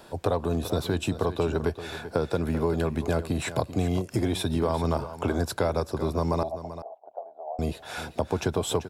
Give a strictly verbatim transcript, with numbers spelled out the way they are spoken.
Opravdu nic nesvědčí pro to, že by ten vývoj měl být nějaký špatný, i když se díváme na klinická data, to znamená na počet osob,